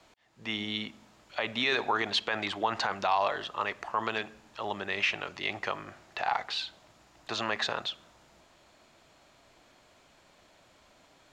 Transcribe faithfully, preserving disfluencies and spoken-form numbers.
The idea that we're going to spend these one-time dollars on a permanent elimination of the income tax doesn't make sense.